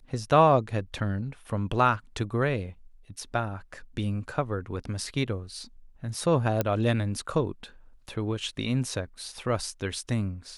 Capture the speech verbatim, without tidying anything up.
His dog had turned from black to grey, its back being covered with mosquitoes, and so had Olenin's coat, through which the insects thrust their stings.